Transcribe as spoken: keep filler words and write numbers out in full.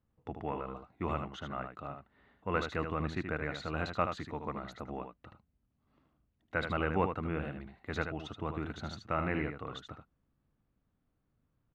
loppupuolella juhannuksen aikaan, oleskeltuani Siperiassa lähes kaksi kokonaista vuotta. Täsmälleen vuotta myöhemmin, kesäkuussa tuhatyhdeksänsataaneljätoista,